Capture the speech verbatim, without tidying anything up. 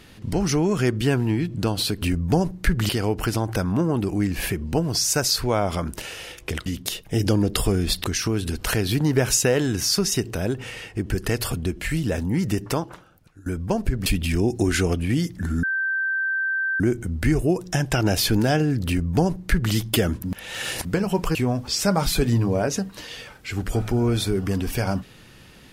Bonjour et bienvenue dans ce du banc public qui représente un monde où il fait bon s'asseoir. Et dans notre quelque chose de très universel, sociétal, et peut-être depuis la nuit des temps, le banc public studio, aujourd'hui, le le Bureau international du banc public. Belle représentation saint-marcelinoise. Je vous propose bien de faire un